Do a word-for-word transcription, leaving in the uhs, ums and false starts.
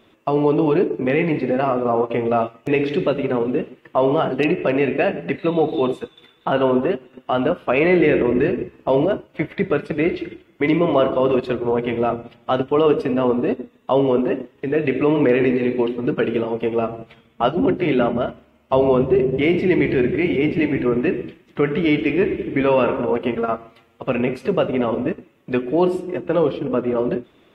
அவங்க வந்து ஒரு மெரைன் இன்ஜினியராக ஆகலாம். ஓகேங்களா. நெக்ஸ்ட் பார்த்தீங்கன்னா வந்து அவங்க ஆல்ரெடி பண்ணியிருக்க டிப்ளமோ கோர்ஸ் அதில் வந்து அந்த ஃபைனல் இயர் வந்து அவங்க ஃபிஃப்டி பர்சன்டேஜ் மினிமம் மார்க்காவது வச்சிருக்கணும். ஓகேங்களா. அது போல் வச்சுருந்தா வந்து அவங்க வந்து இந்த டிப்ளமோ மெரைன் இன்ஜினியரிங் கோர்ஸ் வந்து படிக்கலாம். ஓகேங்களா. அது மட்டும் இல்லாமல் அவங்க வந்து ஏஜ் லிமிட் இருக்குது. ஏஜ் லிமிட் வந்து டுவெண்ட்டி எயிட்டுக்கு பிலோவாக இருக்கணும். ஓகேங்களா. அப்புறம் நெக்ஸ்ட் பார்த்தீங்கன்னா வந்து இந்த கோர்ஸ் எத்தனை வருஷம்னு பார்த்தீங்கன்னா வந்து